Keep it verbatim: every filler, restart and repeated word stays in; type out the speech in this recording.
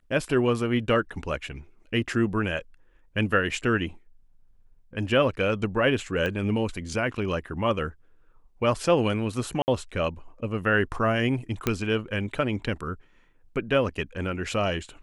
Esther was of a dark complexion, a true brunette, and very sturdy. Angelica, the brightest red and the most exactly like her mother, while Selwyn was the smallest cub, of a very prying, inquisitive, and cunning temper, but delicate and undersized.